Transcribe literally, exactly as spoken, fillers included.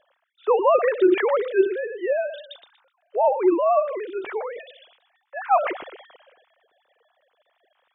So look at the choices, yes. What we love is the choice.